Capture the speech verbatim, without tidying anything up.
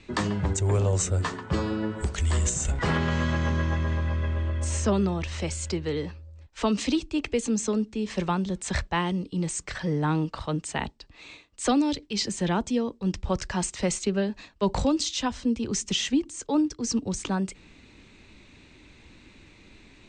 Zuhören und geniessen. Sonor Festival. Vom Freitag bis am Sonntag verwandelt sich Bern in ein Klangkonzert. Sonor ist ein Radio- und Podcast-Festival, wo Kunstschaffende aus der Schweiz und aus dem Ausland